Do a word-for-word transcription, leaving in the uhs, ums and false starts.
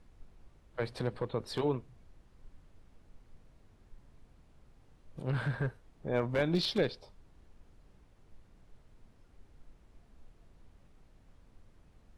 Vielleicht Teleportation. Ja, wäre nicht schlecht.